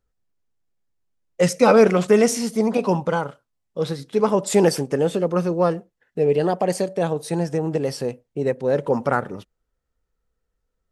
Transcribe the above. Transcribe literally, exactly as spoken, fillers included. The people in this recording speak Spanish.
Es que, a ver, los D L C se tienen que comprar. O sea, si tú llevas opciones en Teléfono Breath of the Wild, deberían aparecerte las opciones de un D L C y de poder comprarlos.